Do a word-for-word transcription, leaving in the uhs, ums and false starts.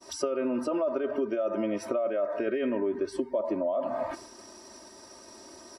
să renunțăm la dreptul de administrare a terenului de sub patinoar,